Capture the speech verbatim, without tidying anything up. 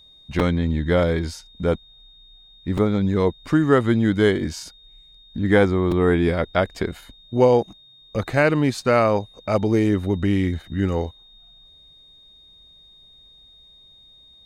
joining you guys that even on your pre-revenue days, you guys were already active. Well, Academy style, I believe, would be, you know,